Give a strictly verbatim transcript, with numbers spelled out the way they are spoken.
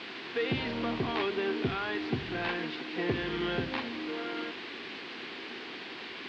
Face for all the lights and flash camera.